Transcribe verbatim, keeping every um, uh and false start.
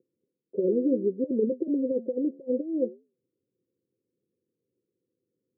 கொலையை இவ்வளவு நுணுக்கமாக காமிப்பாங்க.